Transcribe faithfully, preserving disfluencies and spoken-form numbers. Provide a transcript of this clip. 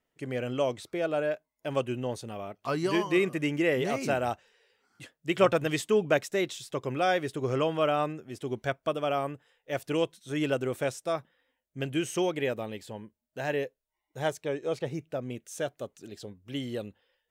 mycket mer en lagspelare än vad du någonsin har varit. Ah, ja. du, det är inte din grej. Att, så här, det är klart att när vi stod backstage Stockholm Live, vi stod och höll om varann, vi stod och peppade varann. Efteråt så gillade du att festa. Men du såg redan liksom, det här är, det här ska, jag ska hitta mitt sätt att liksom bli en